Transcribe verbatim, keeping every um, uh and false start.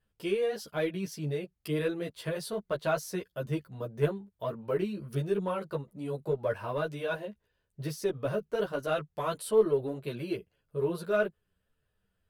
KSIDC ने केरल में छः सौ पचास से अधिक मध्यम और बड़ी विनिर्माण कंपनियों को बढ़ावा दिया है, जिससे बहत्तर हजार पाँच सौ लोगों के लिए रोजगार